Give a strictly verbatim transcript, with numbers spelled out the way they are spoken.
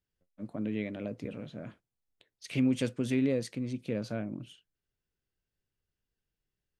cuando lleguen a la Tierra. O sea, es que hay muchas posibilidades que ni siquiera sabemos.